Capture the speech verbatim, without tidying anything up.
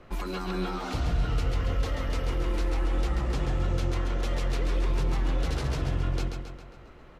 Phenomenon.